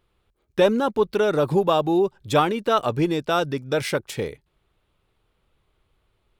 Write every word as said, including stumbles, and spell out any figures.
તેમના પુત્ર રઘુ બાબુ જાણીતા અભિનેતા દિગ્દર્શક છે.